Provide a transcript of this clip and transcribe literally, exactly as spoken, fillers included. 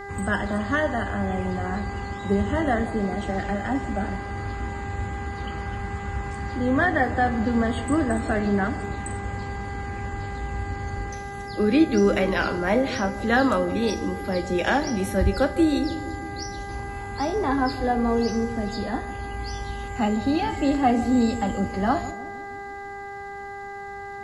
بعد هذا علينا بهدف نشر الأخبار. لماذا تبدو مشغولة فرينا؟ أريد أن أعمل حفلة مولد مفاجئة لصديقتي. أين حفلة مولد مفاجئة؟ هل هي في هذه العطلة؟